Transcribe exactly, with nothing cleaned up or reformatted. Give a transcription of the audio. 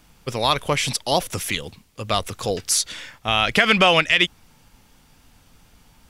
with a lot of questions off the field about the Colts. Uh, Kevin Bowen, Eddie